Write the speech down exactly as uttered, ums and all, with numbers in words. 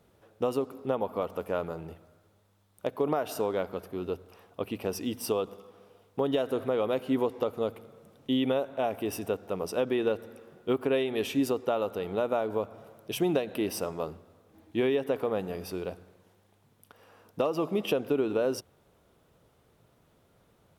De azok nem akartak elmenni. Ekkor más szolgákat küldött, akikhez így szólt: mondjátok meg a meghívottaknak, íme elkészítettem az ebédet, ökreim és hízott állataim levágva, és minden készen van. Jöjjetek a mennyegzőre. De azok mit sem törődve ez,